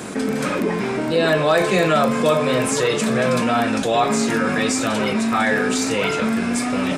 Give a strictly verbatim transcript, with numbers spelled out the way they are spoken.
Yeah, and well, I can uh, plug man stage from M M nine. The blocks here are based on the entire stage up to this point.